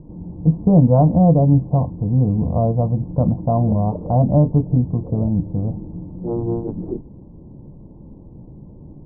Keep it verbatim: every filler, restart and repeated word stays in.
It's strange, I haven't heard any shots of you, or have I just got my sound off? I haven't heard the people killing each other.